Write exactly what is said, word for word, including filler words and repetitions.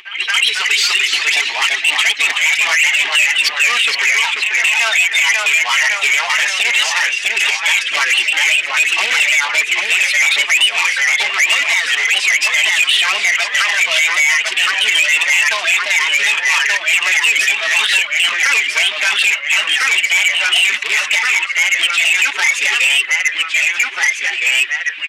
The values of the city protect water and drinking water for national is crucial for your health. Mineral and active water, you know, are synthesized through this best water you can get. It's only available through this special radioactive. Over one thousand research studies have shown that the powerful antioxidant activated radical antioxidant water can reduce inflammation, improve weight function, help you sleep better, and boost gut health, which is super today, which is super today.